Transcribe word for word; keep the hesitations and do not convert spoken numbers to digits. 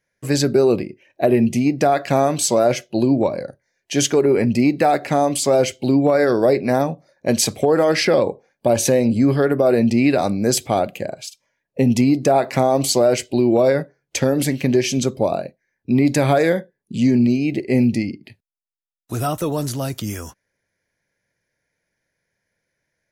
visibility at Indeed.com slash Blue Wire. Just go to Indeed.com slash Blue Wire right now and support our show by saying you heard about Indeed on this podcast. Indeed.com slash Blue Wire. Terms and conditions apply. Need to hire? You need Indeed. Without the ones like you,